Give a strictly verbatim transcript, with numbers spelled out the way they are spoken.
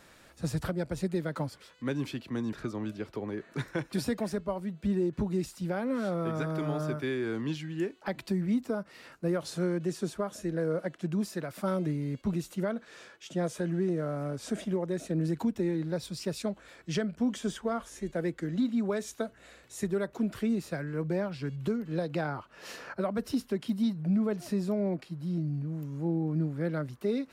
ça s'est très bien passé des vacances. Magnifique, magnifique, très envie d'y retourner. Tu sais qu'on s'est pas revu depuis les Pougues estivales. Euh, Exactement, c'était mi-juillet. Acte huit. D'ailleurs, ce, dès ce soir, c'est le acte douze, c'est la fin des Pougues estivales. Je tiens à saluer euh, Sophie Lourdes, si elle nous écoute, et l'association J'aime Pougues. Ce soir, c'est avec Lily West. C'est de la country et c'est à l'auberge de la Gare. Alors, Baptiste, qui dit nouvelle saison, qui dit nouveau, nouvel invité,